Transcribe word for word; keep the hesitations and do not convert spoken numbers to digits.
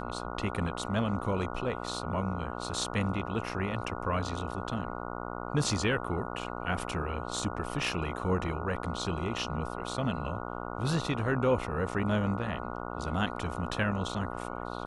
had taken its melancholy place among the suspended literary enterprises of the time. Missus Eyrecourt, after a superficially cordial reconciliation with her son-in-law, visited her daughter every now and then as an act of maternal sacrifice.